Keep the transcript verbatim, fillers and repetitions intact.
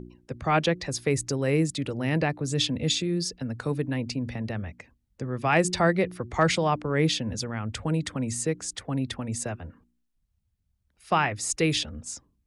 The project has faced delays due to land acquisition issues and the COVID nineteen pandemic. The revised target for partial operation is around twenty twenty-six to twenty twenty-seven. five. Stations.